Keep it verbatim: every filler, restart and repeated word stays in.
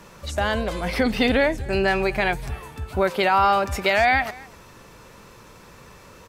Band on my computer, and then we kind of work it out together.